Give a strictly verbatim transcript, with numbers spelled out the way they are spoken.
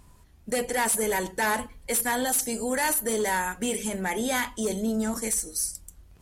Detrás del altar están las figuras de la Virgen María y el Niño Jesús.